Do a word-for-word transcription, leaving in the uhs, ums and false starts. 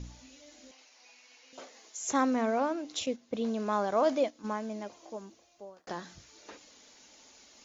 Саморончик принимал роды мамина компота.